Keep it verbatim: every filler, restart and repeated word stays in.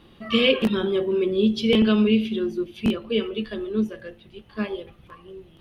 Te impamyabumenyi y'ikirenga muri Filozofi yakuye muri Kaminuza Gatolika ya Louvain.